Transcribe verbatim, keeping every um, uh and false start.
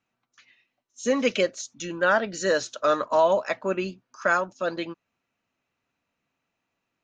Syndicates do not exist on all equity crowdfunding.